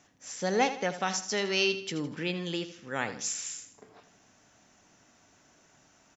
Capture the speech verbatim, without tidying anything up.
select the fastest way to Greenleaf Rise.